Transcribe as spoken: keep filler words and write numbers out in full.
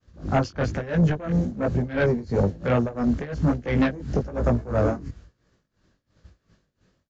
Els castellans juguen la primera divisió, però el davanter es manté inèdit tota la temporada.